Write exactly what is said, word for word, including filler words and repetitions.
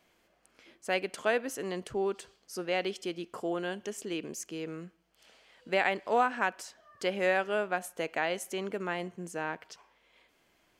Sei getreu bis in den Tod, so werde ich dir die Krone des Lebens geben. Wer ein Ohr hat, der höre, was der Geist den Gemeinden sagt.